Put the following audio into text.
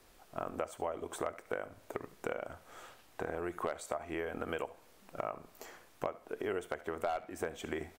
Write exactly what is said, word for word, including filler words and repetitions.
and that's why it looks like the the, the, the requests are here in the middle. Um, but irrespective of that, essentially